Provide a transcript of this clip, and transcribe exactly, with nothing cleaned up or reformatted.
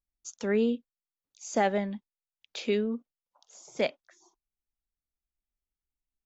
three, seven, two, six.